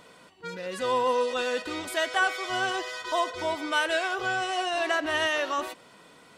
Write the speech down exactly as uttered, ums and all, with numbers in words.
Mais au retour c'est affreux, oh pauvre malheureux, la mer offre